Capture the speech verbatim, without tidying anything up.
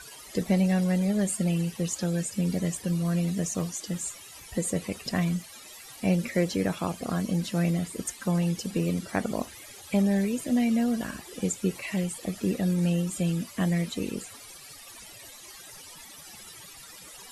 depending on when you're listening. If you're still listening to this the morning of the solstice Pacific time, I encourage you to hop on and join us. It's going to be incredible. And the reason I know that is because of the amazing energies